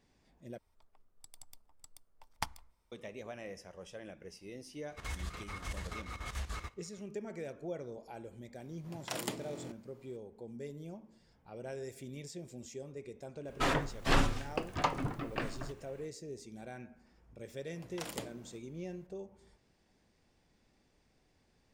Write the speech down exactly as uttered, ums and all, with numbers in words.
En la... ¿Qué tareas van a desarrollar en la presidencia y en cuánto tiempo? Ese es un tema que, de acuerdo a los mecanismos arbitrados en el propio convenio, habrá de definirse en función de que tanto la presidencia como el Senado, por lo que así se establece, designarán referentes, que harán un seguimiento.